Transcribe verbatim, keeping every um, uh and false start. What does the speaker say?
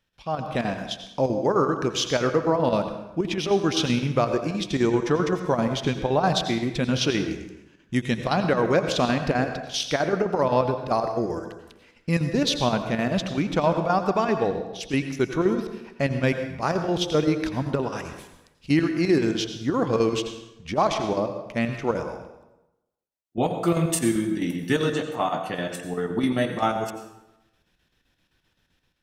Podcast, a work of Scattered Abroad, which is overseen by the East Hill Church of Christ in Pulaski, Tennessee. You can find our website at scattered abroad dot org. In this podcast, we talk about the Bible, speak the truth, and make Bible study come to life. Here is your host, Joshua Cantrell. Welcome to the Diligent Podcast, where we make Bible